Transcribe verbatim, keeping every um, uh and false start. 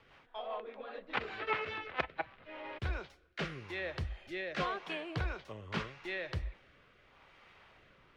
All we wanna do. Uh, yeah, yeah. Funky. Uh-huh. Yeah.